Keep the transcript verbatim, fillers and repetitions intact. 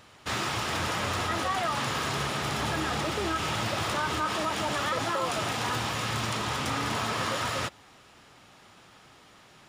Saan tayo? Ito na. Ito na. Makakuha siya ng ito.